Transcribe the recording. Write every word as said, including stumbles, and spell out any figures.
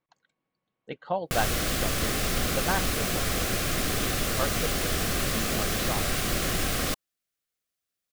They called that construction the master plan, part liquid and part solid.